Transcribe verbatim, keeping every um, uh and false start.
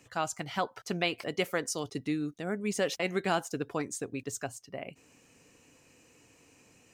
podcast can help to make a difference or to do their own research in regards to the points that we discussed today.